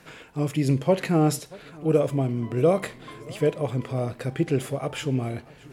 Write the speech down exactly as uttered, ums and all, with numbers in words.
auf diesem Podcast oder auf meinem Blog. Ich werde auch ein paar Kapitel vorab schon mal